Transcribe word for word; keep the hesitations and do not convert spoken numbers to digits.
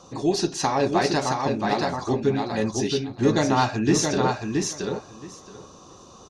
Große Zahl Große weiterer Zahl weiterer Gruppen nennt sich bürgernahe Liste. Liste.